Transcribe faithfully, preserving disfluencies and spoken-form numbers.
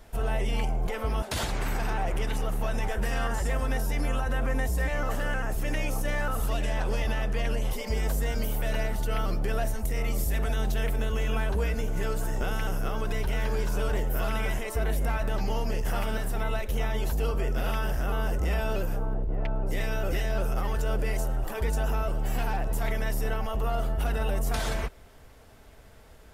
Feel like eat, give him a get this little fuck nigga down. They wanna see me locked up in the cell. Finna sell. Fuck that when I barely keep me and send me. Fat ass drum, build like some titties. Sippin' on drink from the lean like Whitney Houston. Uh, I'm with that gang, we suited. Fuck nigga hates how to start the movement. I'm in the tunnel like Keanu, you stupid. Uh, uh, yeah. Yeah, yeah. I'm with your bitch. Come get your hoe. Talking that shit on my blow. Hold that little time.